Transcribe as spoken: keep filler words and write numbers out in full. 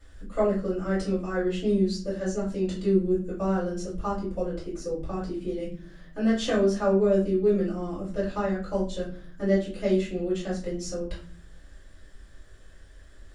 chronicle an item of Irish news that has nothing to do with the violence of party politics or party feeling, and that shows how worthy women are of that higher culture and education which has been so